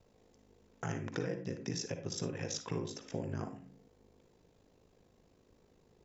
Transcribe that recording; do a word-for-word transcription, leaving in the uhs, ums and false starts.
I am glad that this episode has closed for now.